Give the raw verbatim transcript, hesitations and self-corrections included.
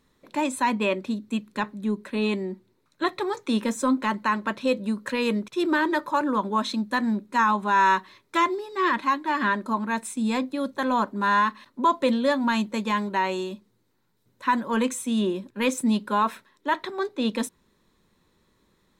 ใกล้ชายแดนที่ติดกับยูเครนรัฐมนตรีกระทรวงการต่างประเทศยูเครนที่มานครหลวงวอชิงตันกล่าวว่าการมีหน้าทางทหารของรัสเซียอยู่ตลอดมาบ่เป็นเรื่องใหม่แต่อย่างใดท่านโอเล็กซี เรสนิกอฟรัฐมนตรี